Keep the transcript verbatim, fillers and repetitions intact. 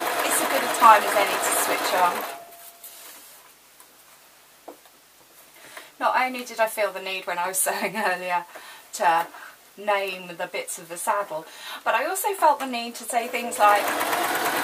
it's a good a time as any to switch on. Not only did I feel the need when I was sewing earlier to name the bits of the saddle, but I also felt the need to say things like